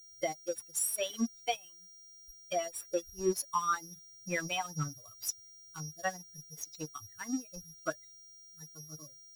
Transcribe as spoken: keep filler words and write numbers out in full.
that is the same thing as they use on your mailing envelopes. Um, but I'm going to put a piece of tape on it. I may even put like a little